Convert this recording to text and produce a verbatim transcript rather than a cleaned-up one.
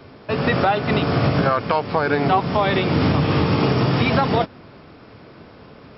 Let's say balcony. Yeah, top firing. Top firing. These are what